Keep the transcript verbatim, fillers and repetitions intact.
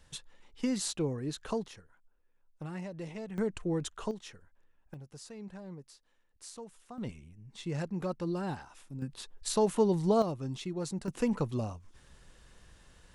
His story is culture, and I had to head her towards culture, and at the same time it's, it's so funny, and she hadn't got the laugh, and it's so full of love, and she wasn't to think of love.